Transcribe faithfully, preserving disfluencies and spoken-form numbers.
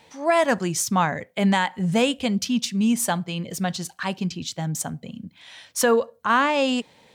incredibly smart in that they can teach me something as much as I can teach them something. So I